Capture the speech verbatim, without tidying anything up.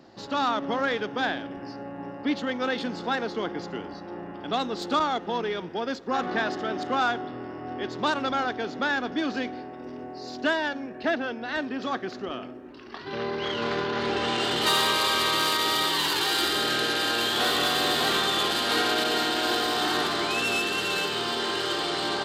Star Parade of Bands, featuring the nation's finest orchestras. And on the star podium for this broadcast transcribed, it's modern America's man of music, Stan Kenton and his orchestra.